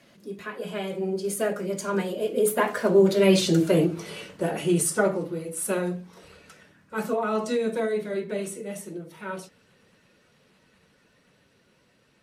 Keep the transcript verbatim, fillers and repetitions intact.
You pat your head and you circle your tummy. It is that coordination thing that he struggled with. So I thought I'll do a very, very basic lesson of how to